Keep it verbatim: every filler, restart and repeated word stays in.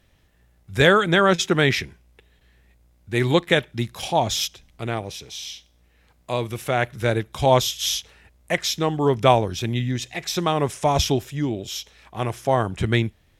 Their, in their estimation, they look at the cost analysis of the fact that it costs X number of dollars, and you use X amount of fossil fuels on a farm to maintain